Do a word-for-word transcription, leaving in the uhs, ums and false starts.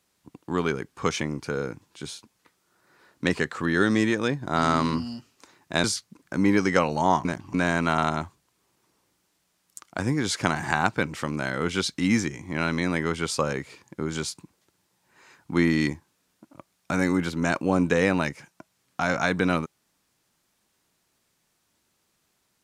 really like pushing to just make a career immediately. Um, mm. And just immediately got along. And then uh, I think it just kind of happened from there. It was just easy. You know what I mean? Like, it was just like, it was just, we, I think we just met one day and like, I, I'd been out of the